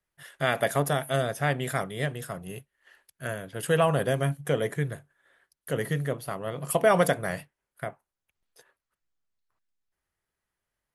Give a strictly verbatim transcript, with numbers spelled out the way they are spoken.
อ่าแต่เข้าใจเออใช่มีข่าวนี้มีข่าวนี้อ่าเธอช่วยเล่าหน่อยได้ไหมเกิดอะไรขึ้นอ่ะเกิดอะไรขึ้นกับสามร้อยเขาไปเอามาจากไหนครับ